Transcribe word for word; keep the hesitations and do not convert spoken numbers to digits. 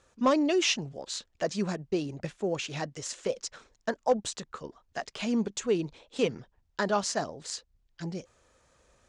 My notion was that you had been, before she had this fit, an obstacle that came between him and ourselves and it.